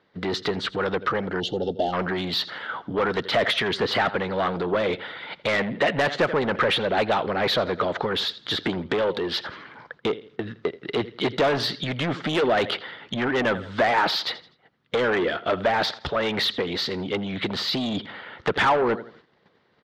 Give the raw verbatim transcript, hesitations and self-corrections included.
distance, what are the perimeters, what are the boundaries, what are the textures that's happening along the way. And that, that's definitely an impression that I got when I saw the golf course just being built, is it, it, it, it does, you do feel like you're in a vast area, a vast playing space, and, and you can see the power